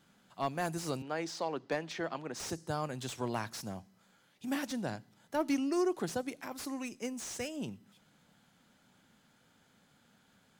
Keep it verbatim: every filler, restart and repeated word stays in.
Oh man, this is a nice solid bench here. I'm going to sit down and just relax now. Imagine that. That would be ludicrous. That would be absolutely insane.